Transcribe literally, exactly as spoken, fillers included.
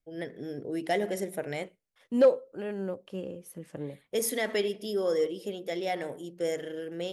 Una- un- ¿ubicás lo que es el Fernet? No, no, no, no, ¿qué es el Fernet? Es un aperitivo de origen italiano hiper